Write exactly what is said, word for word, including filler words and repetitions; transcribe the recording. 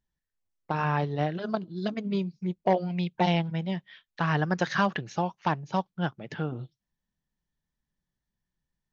ตายแล้วแล้วมันแล้วมันมีมีปงมีแปรงไหมเนี่ยตายแล้วมันจะเข้าถึงซอกฟันซอกเหงือกไหมเธอ